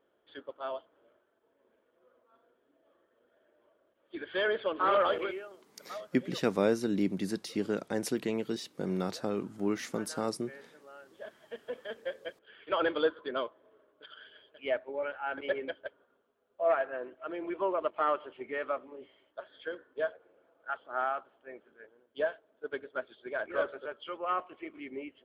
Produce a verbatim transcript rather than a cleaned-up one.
superpower. Üblicherweise leben diese Tiere einzelgängerig beim Natal-Wohlschwanzhasen. You're not an invalid, you know. Yeah, but what I mean, all right then. I mean, we've all got the power to forgive, haven't we? That's true. Yeah. That's the hardest thing to do. Yeah, it's the biggest message to get. You know, it's a trouble. Half the people you meet